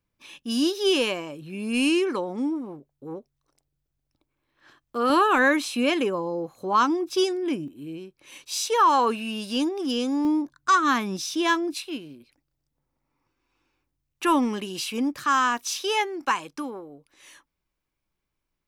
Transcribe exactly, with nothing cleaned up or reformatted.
一夜鱼龙舞。蛾儿雪柳黄金缕，笑语盈盈暗香去。众里寻他千百度，